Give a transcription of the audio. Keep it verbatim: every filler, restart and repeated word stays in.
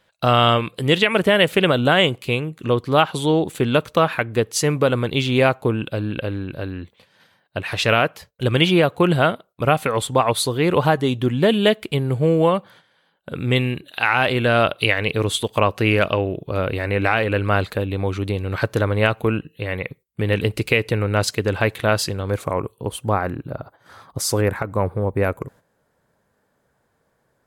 نرجع مرة تانية فيلم اللاين كينج، لو تلاحظوا في اللقطة حقت سيمبا لما يجي يأكل ال ال ال الحشرات، لما يجي يأكلها رافع أصبعه الصغير، وهذا يدل لك إنه هو من عائلة يعني أرستقراطية أو يعني العائلة المالكة اللي موجودين، إنه حتى لما يأكل يعني من الانتيكيت إنه الناس كده الهاي كلاس إنهم يرفعوا الأصبع الصغير حقهم هو بيأكلوا.